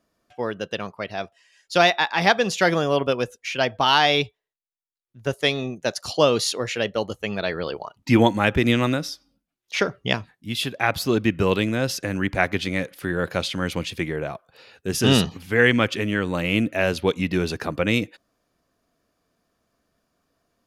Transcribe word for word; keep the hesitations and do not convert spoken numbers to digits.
board that they don't quite have. So I, I have been struggling a little bit with, should I buy the thing that's close or should I build the thing that I really want? Do you want my opinion on this? Sure. Yeah. You should absolutely be building this and repackaging it for your customers once you figure it out. This is mm. very much in your lane as what you do as a company.